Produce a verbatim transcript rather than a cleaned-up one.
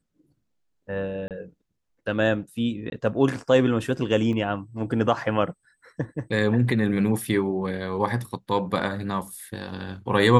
آه، تمام. في طب قول طيب المشويات الغاليين يا عم، ممكن نضحي مرة. آه، ممكن المنوفي وواحد خطاب بقى هنا في آه، قريبة